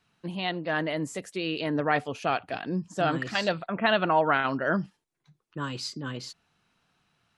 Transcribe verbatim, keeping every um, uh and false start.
handgun and sixty in the rifle shotgun. So nice. I'm kind of I'm kind of an all-rounder. Nice, nice.